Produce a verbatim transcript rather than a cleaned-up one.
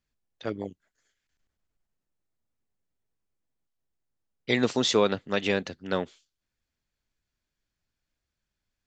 Tá bom. Ele não funciona, não adianta, não.